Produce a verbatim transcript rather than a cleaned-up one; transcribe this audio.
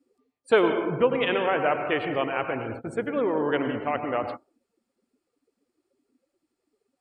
So building enterprise applications on App Engine, specifically what we're going to be talking about